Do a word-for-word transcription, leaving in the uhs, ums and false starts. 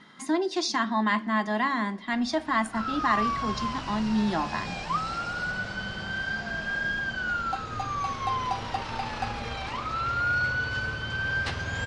کسانی که شهامت ندارند همیشه فلسفه‌ای برای توجیه آن می‌یابند.